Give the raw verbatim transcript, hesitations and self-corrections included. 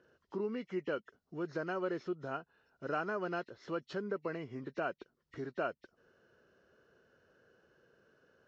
कृमी कीटक व जनावरे सुद्धा रानावनात स्वच्छंदपणे हिंडतात, फिरतात.